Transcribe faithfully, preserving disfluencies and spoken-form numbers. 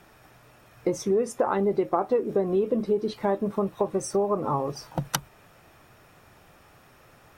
Es löste eine Debatte über Nebentätigkeiten von Professoren aus.